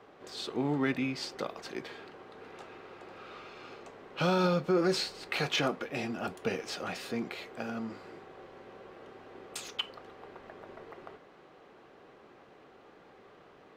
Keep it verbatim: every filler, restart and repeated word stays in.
It's already started. Uh, but let's catch up in a bit, I think. Um,